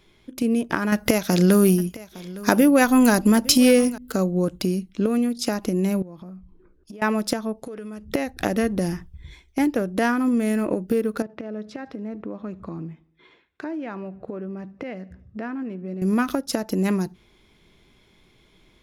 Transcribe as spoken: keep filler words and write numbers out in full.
Tini an atek aloyi abiweko ngat ma tye ka woti lunyo catine woko yamo ocako kodo matek adada ento dano meno obedo ka telo catine dwoko i kome ka yamo okodo matek dano ni bene mako catine matek.